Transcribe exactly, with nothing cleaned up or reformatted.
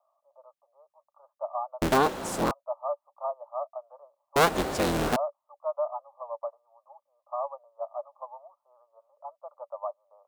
ಇದರೊಟ್ಟಿಗೆ ಉತ್ಕೃಷ್ಟ ಆನಂದ, ಸ್ವಾಂತಃ ಸುಖಾಯಃ ಅಂದರೆ ಸ್ವಇಚ್ಛೆಯಿಂದ ಸುಖದ ಅನುಭವ ಪಡೆಯುವುದು, ಈ ಭಾವನೆಯ ಅನುಭವವೂ ಸೇವೆಯಲ್ಲಿ ಅಂತರ್ಗತವಾಗಿದೆ.